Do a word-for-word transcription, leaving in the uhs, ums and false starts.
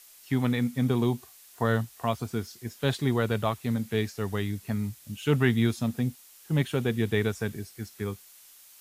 human in, in the loop for processes, especially where they're document based or where you can and should review something to make sure that your data set is, is built